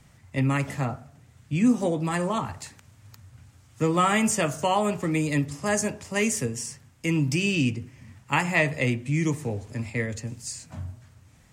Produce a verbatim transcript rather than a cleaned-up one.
and my cup. You hold my lot. The lines have fallen for me in pleasant places. Indeed, I have a beautiful inheritance.